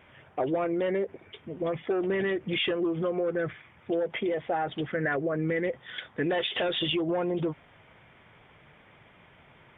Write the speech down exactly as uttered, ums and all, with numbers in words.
a one minute, one full minute. You shouldn't lose no more than four P S Is within that one minute. The next test is your one individual.